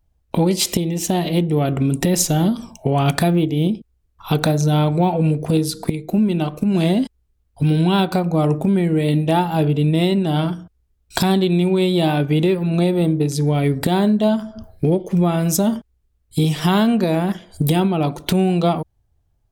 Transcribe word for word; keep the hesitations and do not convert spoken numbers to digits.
Owekitiinisa Edward Mutesa owa kabiri akazagwa omu kwezi kwa ikumi na kumwe omu mwaka gwa rukumi rwenda abiri n'ena kandi niwe yaabire omwebembezi wa Uganda w'okubanza ihanga ryamara kutunga